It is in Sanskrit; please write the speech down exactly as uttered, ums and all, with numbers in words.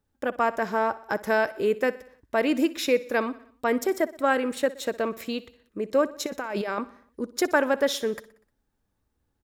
प्रपातः अथ एतत् परिधिक्षेत्रं पञ्चचत्वारिंशत्शतं फीट् मितोच्चतायाम् उच्चपर्वतशृङ्खलायां